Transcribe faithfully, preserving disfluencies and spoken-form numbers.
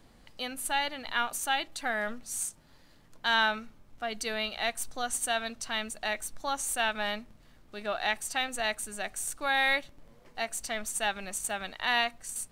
inside and outside terms um, by doing x plus seven times x plus seven. We go x times x is x squared, x times seven is seven x,